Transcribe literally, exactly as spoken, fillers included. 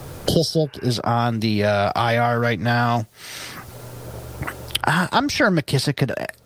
McKissick is on the uh, I R right now. I- I'm sure McKissick could